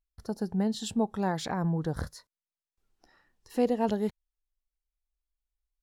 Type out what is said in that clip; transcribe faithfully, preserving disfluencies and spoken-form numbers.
dat het mensensmokkelaars aanmoedigt. De federale